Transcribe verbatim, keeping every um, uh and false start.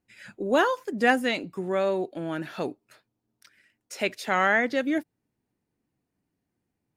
Wealth doesn't grow on hope. Take charge of your